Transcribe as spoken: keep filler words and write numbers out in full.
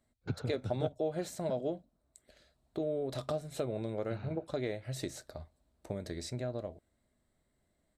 어떻게 밥 먹고 헬스장 가고 또 닭가슴살 먹는 거를 행복하게 할 수 있을까 보면 되게 신기하더라고.